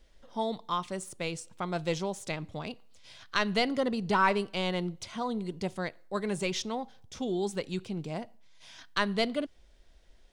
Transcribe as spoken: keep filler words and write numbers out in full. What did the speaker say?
home office space from a visual standpoint. I'm then going to be diving in and telling you different organizational tools that you can get. I'm then going to